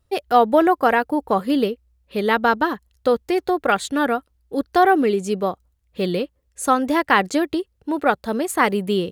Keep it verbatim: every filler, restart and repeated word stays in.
ଏ ଅବୋଲକରାକୁ କହିଲେ, ହେଲା ବାବା, ତୋତେ ତୋ ପ୍ରଶ୍ନର ଉତ୍ତର ମିଳିଯିବ, ହେଲେ ସନ୍ଧ୍ୟା କାର୍ଯ୍ୟଟି ମୁଁ ପ୍ରଥମେ ସାରିଦିଏ ।